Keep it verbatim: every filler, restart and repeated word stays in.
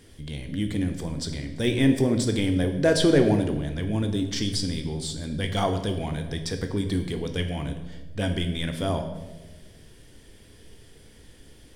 game. You can influence a game. They influenced the game. They, that's who they wanted to win. They wanted the Chiefs and Eagles, and they got what they wanted. They typically do get what they wanted, them being the N F L.